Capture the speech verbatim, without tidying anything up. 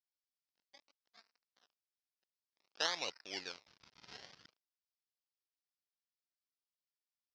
Там и пуля.